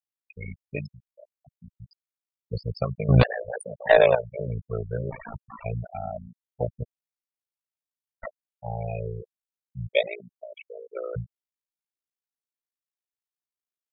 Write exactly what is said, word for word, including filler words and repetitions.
This is something that I have been doing for a very long time. Um, I banged my shoulder